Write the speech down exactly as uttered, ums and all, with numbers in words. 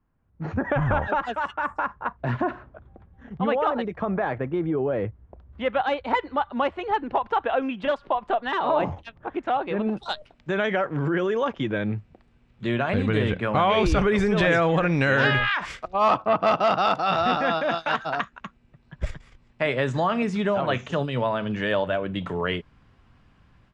You oh my wanted God. me to come back. That gave you away. Yeah, but I hadn't. My, my thing hadn't popped up. It only just popped up now. Oh. I didn't have a fucking target. Then, what the fuck? Then I got really lucky then. Dude, I Anybody need to go. Oh, hey, somebody's in jail. What a nerd. Ah! Hey, as long as you don't was... like kill me while I'm in jail, that would be great.